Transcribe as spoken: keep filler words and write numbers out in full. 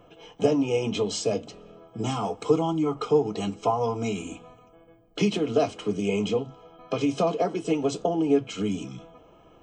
Then the angel said, "Now put on your coat and follow me." Peter left with the angel, but he thought everything was only a dream.